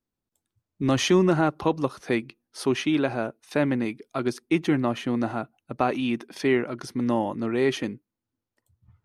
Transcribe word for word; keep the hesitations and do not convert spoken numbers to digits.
Náisiúnaithe poblachtach, sóisialaithe, feiminic agus idirnáisiúnaithe a bheith iad fir agus mná nó réir sin.